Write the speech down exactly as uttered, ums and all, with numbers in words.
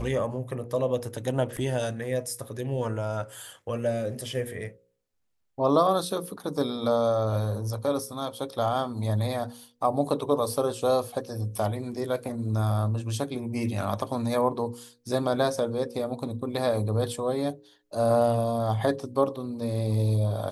طريقة ممكن الطلبة تتجنب فيها إن هي تستخدمه، ولا ولا أنت شايف إيه؟ والله أنا شايف فكرة ال- الذكاء الاصطناعي بشكل عام، يعني هي أو ممكن تكون أثرت شوية في حتة التعليم دي، لكن آه، مش بشكل كبير. يعني أعتقد إن هي برضه زي ما لها سلبيات هي ممكن يكون لها إيجابيات شوية. آه، حتة برضه إن